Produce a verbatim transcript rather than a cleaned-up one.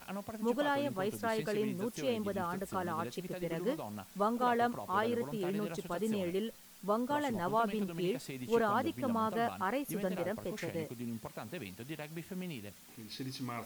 முகலாய வைஸ்ராய்களின் நூற்றி ஐம்பது ஆண்டுகால ஆட்சிக்கு பிறகு வங்காளம் ஆயிரத்தி எழுநூற்றி பதினேழில் வங்காள நவாபின் கீழ் ஒரு ஆதிக்கமாக அரை சுதந்திரம் பெற்றது.